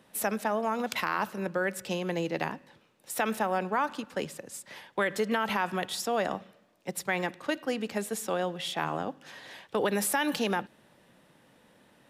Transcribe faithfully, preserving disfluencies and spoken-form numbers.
Some fell along the path and the birds came and ate it up. Some fell on rocky places where it did not have much soil. It sprang up quickly because the soil was shallow, but when the sun came up,